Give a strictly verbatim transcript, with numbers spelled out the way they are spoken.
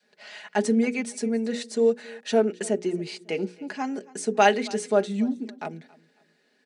Also, mir geht's zumindest so, schon seitdem ich denken kann, sobald ich das Wort Jugendamt